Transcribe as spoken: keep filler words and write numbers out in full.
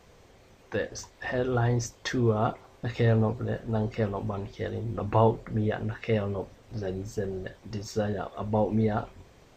the headlines two are na kaya no nang kaya no ban caring about me na kaya no zen zen desire about me